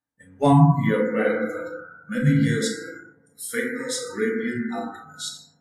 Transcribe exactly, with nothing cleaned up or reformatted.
In one he appeared that many years ago, the famous Arabian alchemist